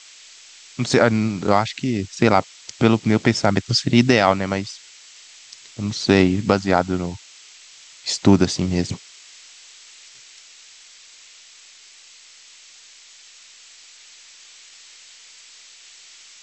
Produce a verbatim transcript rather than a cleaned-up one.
Não sei, ah, eu acho que, sei lá, pelo meu pensamento não seria ideal, né? Mas eu não sei, baseado no estudo assim mesmo.